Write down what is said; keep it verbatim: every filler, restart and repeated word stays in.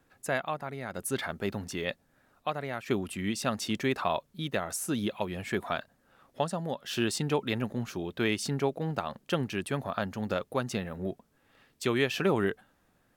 在澳大利亚的资产被冻结，澳大利亚税务局向其追讨 一点四亿澳元税款。黄孝墨是新州廉政公署对新州工党政治捐款案中的关键人物。九月十六日，